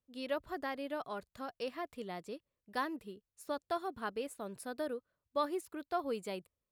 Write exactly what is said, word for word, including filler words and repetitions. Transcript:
ଗିରଫଦାରୀର ଅର୍ଥ ଏହା ଥିଲା ଯେ ଗାନ୍ଧୀ ସ୍ୱତଃ ଭାବେ ସଂସଦରୁ ବହିଷ୍କୃତ ହୋଇଯାଇ